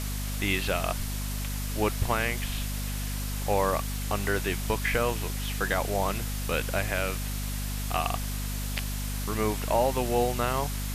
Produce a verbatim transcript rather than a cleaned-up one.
these uh, wood planks or under the bookshelves. Oops, forgot one, but I have uh, removed all the wool now.